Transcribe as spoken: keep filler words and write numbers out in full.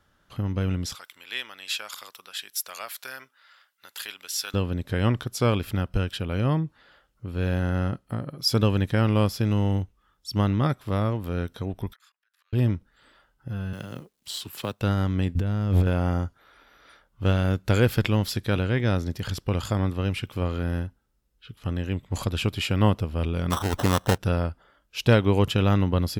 ברוכים הבאים למשחק מילים, אני שחר, תודה שהצטרפתם. נתחיל בסדר וניקיון קצר לפני הפרק של היום, וסדר וניקיון לא עשינו זמן מה כבר, וקראו כל כך דברים, סופת המידע וה... והטרפת לא מפסיקה לרגע, אז נתייחס פה לכמה דברים שכבר, שכבר נראים כמו חדשות ישנות, אבל אנחנו רוצים לתת שתי אגורות שלנו בנושאים